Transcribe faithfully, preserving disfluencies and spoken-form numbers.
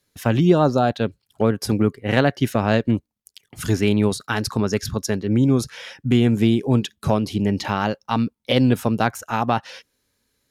Verliererseite heute zum Glück relativ verhalten. Fresenius eins Komma sechs Prozent im Minus, B M W und Continental am Ende vom DAX, aber